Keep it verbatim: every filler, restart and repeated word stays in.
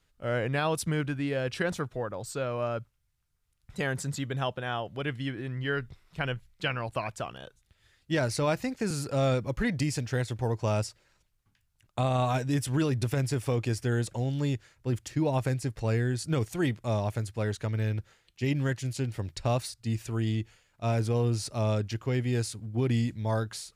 All right, and now let's move to the uh, transfer portal. So, uh, Terrence, since you've been helping out, what have you, in your kind of general thoughts on it? Yeah, so I think this is uh, a pretty decent transfer portal class. Uh, it's really defensive focused. There is only, I believe, two offensive players. No, three uh, offensive players coming in. Jaden Richardson from Tufts, D three, uh, as well as uh, Jaquavius Woody Marks